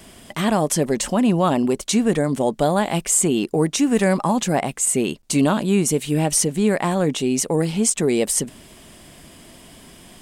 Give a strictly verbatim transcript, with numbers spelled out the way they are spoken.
Adults over twenty-one with Juvederm Volbella X C or Juvederm Ultra X C. Do not use if you have severe allergies or a history of severe